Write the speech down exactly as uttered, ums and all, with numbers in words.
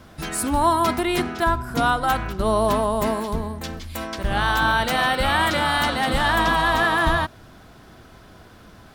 смотрит так холодно. Тра-ля-ля-ля-ля-ля.